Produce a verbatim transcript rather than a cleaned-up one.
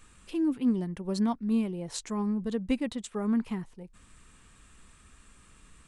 King of England was not merely a strong but a bigoted Roman Catholic.